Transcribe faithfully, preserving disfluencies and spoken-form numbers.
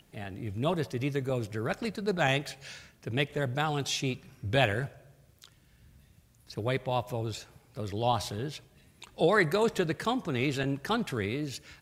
And you've noticed it either goes directly to the banks to make their balance sheet better, to wipe off those, those losses, or it goes to the companies and countries